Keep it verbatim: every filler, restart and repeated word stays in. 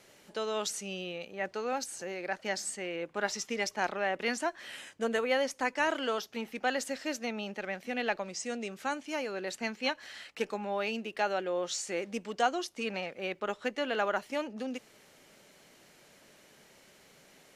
A todos y, y a todas, eh, gracias eh, por asistir a esta rueda de prensa, donde voy a destacar los principales ejes de mi intervención en la Comisión de Infancia y Adolescencia, que, como he indicado a los eh, diputados, tiene eh, por objeto la elaboración de un